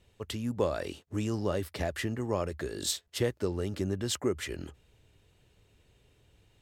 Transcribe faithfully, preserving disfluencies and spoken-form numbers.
Brought to you by Real Life Captioned Eroticas. Check the link in the description.